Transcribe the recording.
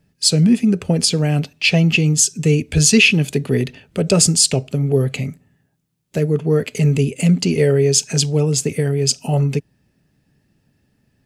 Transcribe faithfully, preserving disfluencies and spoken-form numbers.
So moving the points around changes the position of the grid, but doesn't stop them working. They would work in the empty areas as well as the areas on the